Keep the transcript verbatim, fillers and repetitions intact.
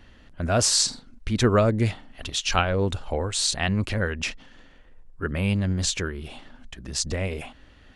And thus Peter Rugg and his child, horse, and carriage remain a mystery to this day.